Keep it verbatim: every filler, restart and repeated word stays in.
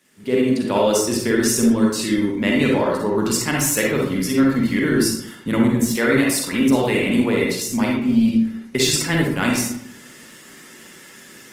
Getting into Dollis is very similar to many of ours, where we're just kind of sick of using our computers. You know, we've been staring at screens all day anyway. It just might be, it's just kind of nice